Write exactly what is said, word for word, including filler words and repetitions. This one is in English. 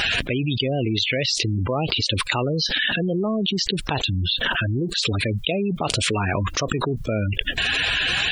Baby girl is dressed in the brightest of colours and the largest of patterns, and looks like a gay butterfly or tropical bird.